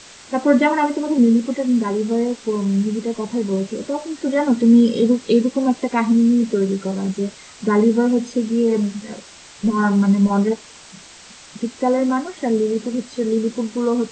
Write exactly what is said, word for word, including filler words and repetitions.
তারপর যেমন আমি তোমাকে লিলিপুটের গালিভারের মুভিটার কথাই বলছি, এটাও কিন্তু জানো তুমি এরকম একটা কাহিনী নিয়ে তৈরি করা, যে গালিভার হচ্ছে গিয়ে মানে মডার্ন শীতকালের মানুষ, আর লিলিপুট হচ্ছে লিলিপুট গুলো হচ্ছে